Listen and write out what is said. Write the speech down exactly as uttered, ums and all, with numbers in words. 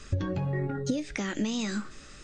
You've got mail.